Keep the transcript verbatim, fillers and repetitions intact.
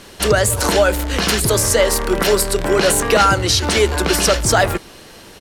Du hast Rolf, bist doch selbstbewusst, obwohl das gar nicht geht. Du bist verzweifelt.